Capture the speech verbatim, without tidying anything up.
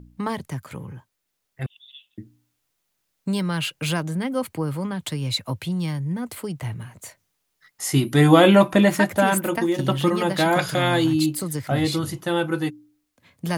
Marta Król. Nie masz żadnego wpływu na czyjeś opinie na twój temat. Sí, pero igual los peles Fakt estaban jest taki, recubiertos że por nie una da się caja kontrolować y cudzych había todo un myśli. sistema de protección.